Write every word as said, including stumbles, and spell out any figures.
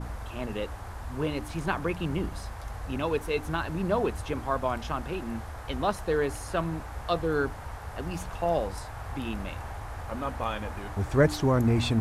candidate when it's he's not breaking news. You know, it's it's not. We know it's Jim Harbaugh and Sean Payton, unless there is some other, at least calls being made. I'm not buying it, dude. With threats to our nation